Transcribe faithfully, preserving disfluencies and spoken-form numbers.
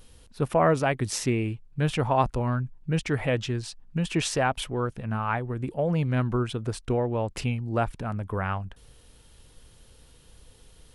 So far as I could see, Mister Hawthorne, Mister Hedges, Mister Sapsworth, and I were the only members of the Storwell team left on the ground.